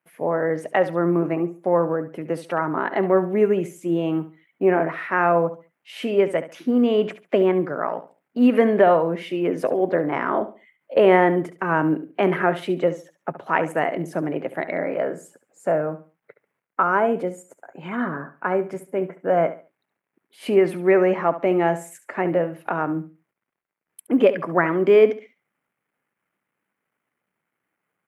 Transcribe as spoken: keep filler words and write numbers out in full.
metaphors as we're moving forward through this drama. And we're really seeing, you know, how she is a teenage fangirl, even though she is older now, and um, and how she just applies that in so many different areas. So I just, yeah, I just think that she is really helping us kind of um, get grounded